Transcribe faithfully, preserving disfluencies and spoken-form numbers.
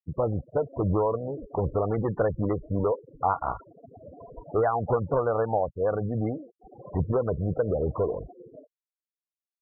quasi sette giorni con solamente tre chili A A e ha un controller remoto R G B che ti permette di cambiare il colore.